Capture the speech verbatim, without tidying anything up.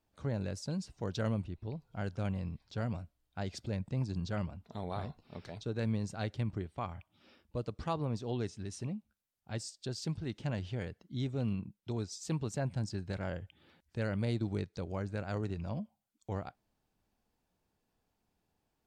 Korean lessons for German people are done in German. I explain things in German. Oh, wow. Right? Okay. So that means I can prefer. But the problem is always listening. I just simply cannot hear it. Even those simple sentences that are that are made with the words that I already know, or